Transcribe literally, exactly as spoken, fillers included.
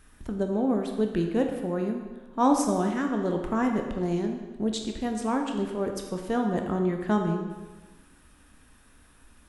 of the moors would be good for you. Also, I have a little private plan, which depends largely for its fulfillment on your coming.